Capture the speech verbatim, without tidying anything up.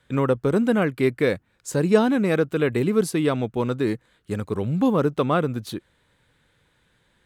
என்னோட பிறந்தநாள் கேக்க சரியான நேரத்துல டெலிவர் செய்யாம போனது எனக்கு ரொம்ப வருத்தமா இருந்துச்சு.